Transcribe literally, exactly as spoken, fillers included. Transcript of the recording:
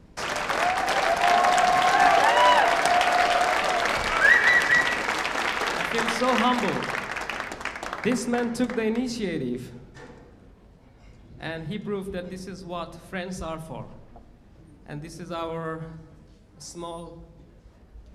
I feel so humble. This man took the initiative, and he proved that this is what friends are for. And this is our small